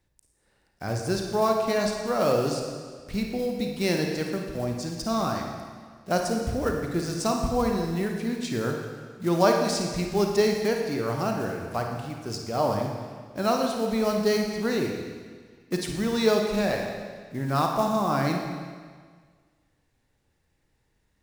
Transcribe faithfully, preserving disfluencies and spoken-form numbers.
As this broadcast grows, people will begin at different points in time. That's important because at some point in the near future, you'll likely see people at day fifty or one hundred, if I can keep this going, and others will be on day three. It's really okay. You're not behind.